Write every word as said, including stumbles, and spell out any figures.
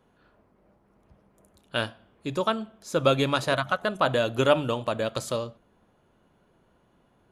Nah, itu kan sebagai masyarakat kan pada geram dong, pada kesel.